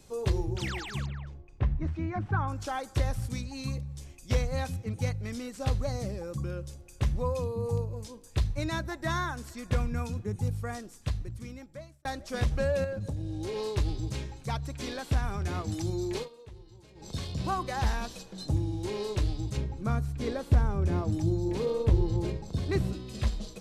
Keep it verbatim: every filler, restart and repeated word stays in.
Oh, you see a sound try test we. Yes, him get me miserable. Whoa, in other dance you don't know the difference between him bass and treble. Whoa, got to kill a sound now. Whoa, whoa, gas. Whoa, must kill a sound now. Whoa, listen.